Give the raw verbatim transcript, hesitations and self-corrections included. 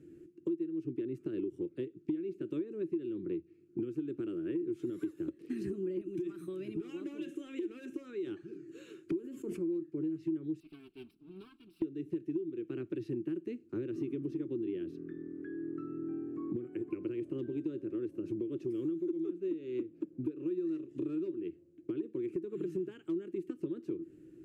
Hoy tenemos un pianista de lujo. Eh, pianista, todavía no voy a decir el nombre. No es el de Parada, ¿eh? Es una pista. Hombre, mucho más joven y más No, no hables todavía, no hables todavía. ¿Puedes, por favor, poner así una música de tensión, no tensión, de incertidumbre para presentarte? A ver, así, ¿qué música pondrías? Bueno, eh, lo que pasa es que está un poquito de terror, estás un poco chunga. Una un poco más de, de rollo de redoble, ¿vale? Porque es que tengo que presentar a un artistazo, macho.